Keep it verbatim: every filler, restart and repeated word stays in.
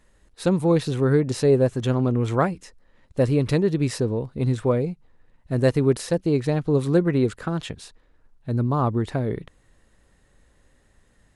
Some voices were heard to say that the gentleman was right, that he intended to be civil in his way, and that they would set the example of liberty of conscience, and the mob retired.